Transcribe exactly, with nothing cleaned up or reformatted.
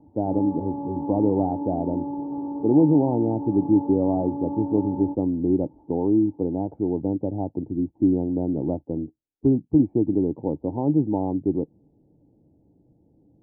at him. His, his brother laughed at him. But it wasn't long after the group realized that this wasn't just some made-up story, but an actual event that happened to these two young men that left them pretty, pretty shaken to their core. So Hans's mom did what